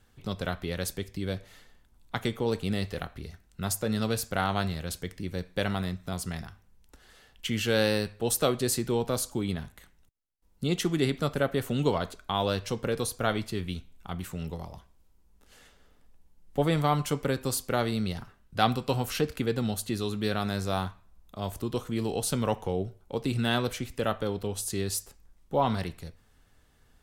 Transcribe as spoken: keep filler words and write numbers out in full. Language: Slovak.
hypnoterapie, respektíve akékoľvek inej terapie. Nastane nové správanie, respektíve permanentná zmena. Čiže postavte si tú otázku inak. Nie či bude hypnoterapia fungovať, ale čo preto spravíte vy, aby fungovala. Poviem vám, čo preto spravím ja. Dám do toho všetky vedomosti zozbierané za v túto chvíľu osem rokov od tých najlepších terapeutov z ciest po Amerike.